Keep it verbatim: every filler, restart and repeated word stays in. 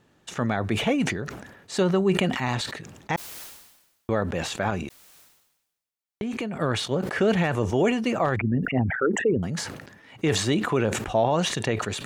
from our behavior so that we can ask to our best value. Zeke and Ursula could have avoided the argument and hurt feelings if Zeke would have paused to take responsibility